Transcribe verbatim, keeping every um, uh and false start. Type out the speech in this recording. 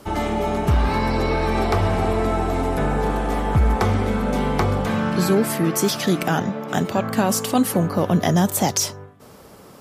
So fühlt sich Krieg an. Ein Podcast von Funke und N R Z.